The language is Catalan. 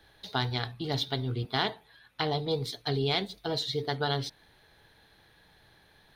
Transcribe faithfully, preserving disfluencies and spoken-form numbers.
Espanya i l'espanyolitat, elements aliens a la societat valenciana.